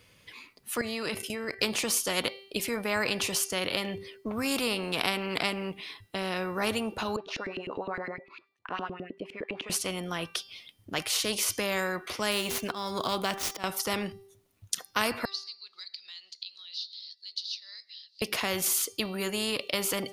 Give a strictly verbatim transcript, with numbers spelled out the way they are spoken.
For you, if you're interested, if you're very interested in reading and and uh, writing poetry, or um, if you're interested in like like Shakespeare plays and all all that stuff, then I personally would recommend English literature because it really is an